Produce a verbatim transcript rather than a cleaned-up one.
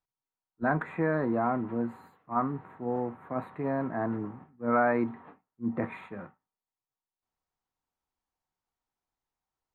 Lancashire yarn was spun for fustian and varied in texture.